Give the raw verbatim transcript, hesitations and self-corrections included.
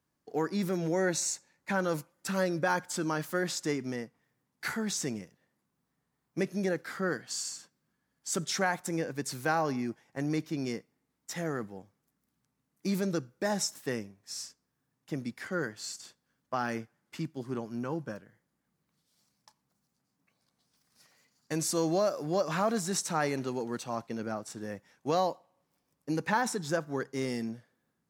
Or even worse, kind of tying back to my first statement, cursing it, making it a curse, subtracting it of its value and making it terrible. Even the best things can be cursed by people who don't know better. And so what, what, how does this tie into what we're talking about today? Well, in the passage that we're in,